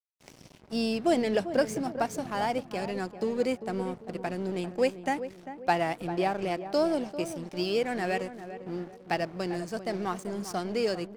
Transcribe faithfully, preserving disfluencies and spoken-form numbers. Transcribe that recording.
Y bueno, los próximos pasos a dar es que ahora en octubre estamos preparando una encuesta para enviarle a todos los que se inscribieron a ver, para, bueno, nosotros estamos haciendo un sondeo de